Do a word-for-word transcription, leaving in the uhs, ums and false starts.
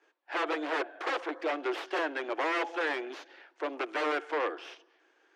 having had perfect understanding of all things from the very first.